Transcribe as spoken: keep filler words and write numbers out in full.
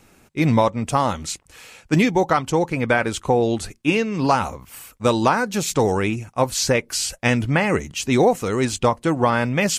in modern times. The new book I'm talking about is called In Love, The Larger Story of Sex and Marriage. The author is Doctor Ryan Messman.